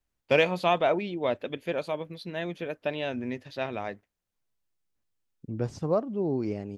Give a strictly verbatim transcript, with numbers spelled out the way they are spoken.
طريقها صعب قوي، وهتقابل فرقة صعبة في نص النهائي، والفرقة التانية دنيتها سهلة عادي. بس برضو يعني